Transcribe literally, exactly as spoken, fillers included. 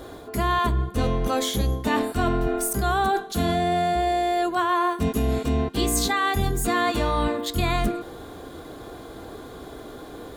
Ka do koszyka hop wskoczyła i z szarym zajączkiem